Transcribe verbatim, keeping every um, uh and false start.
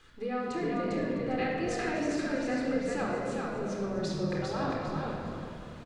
The alternative that at these prices presents itself is lower smoker allowed.